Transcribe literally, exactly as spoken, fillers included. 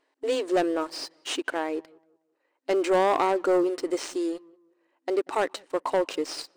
"Leave Lemnos," she cried, "and draw our go into the sea, and depart for Colchis.